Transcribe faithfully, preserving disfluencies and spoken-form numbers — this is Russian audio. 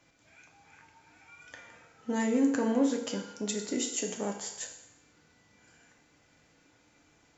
новинка музыки две тысячи двадцать